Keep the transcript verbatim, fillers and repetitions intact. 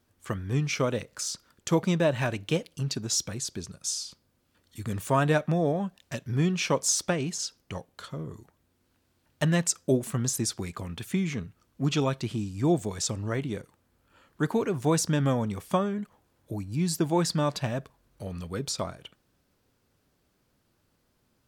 from Moonshot X, talking about how to get into the space business. You can find out more at moonshot space dot co. And that's all from us this week on Diffusion. Would you like to hear your voice on radio? Record a voice memo on your phone or use the voicemail tab on the website.